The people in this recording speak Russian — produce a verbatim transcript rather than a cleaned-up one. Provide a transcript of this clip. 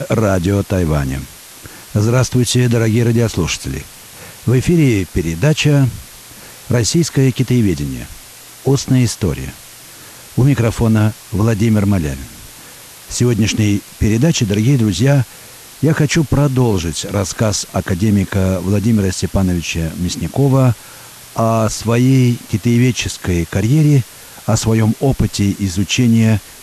Радио Тайваня. Здравствуйте, дорогие радиослушатели. В эфире передача «Российское китаеведение. Устная история». У микрофона Владимир Малявин. В сегодняшней передаче, дорогие друзья, я хочу продолжить рассказ академика Владимира Степановича Мясникова о своей китаеведческой карьере, о своем опыте изучения